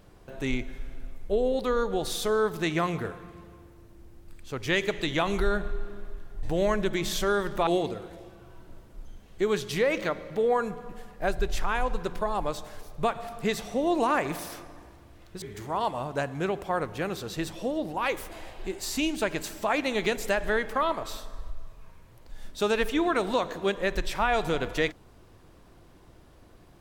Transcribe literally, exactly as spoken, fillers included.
The older will serve the younger. So Jacob the younger, born to be served by older. It was Jacob born as the child of the promise, but his whole life, this drama, that middle part of Genesis, his whole life, it seems like it's fighting against that very promise. So that if you were to look when, at the childhood of Jacob,